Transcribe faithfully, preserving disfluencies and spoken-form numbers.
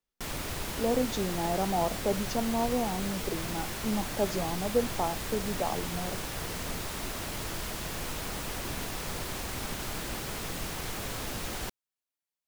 La regina era morta diciannove anni prima, in occasione del parto di Dalmor.